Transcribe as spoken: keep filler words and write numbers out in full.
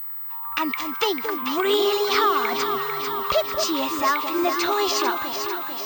And think really hard. Picture yourself in the toy shop.